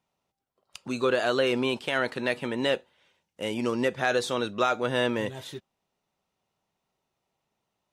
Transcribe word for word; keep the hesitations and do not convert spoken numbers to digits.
we go to L A, and me and Karen connect him and Nip. And, you know, Nip had us on his block with him. And, and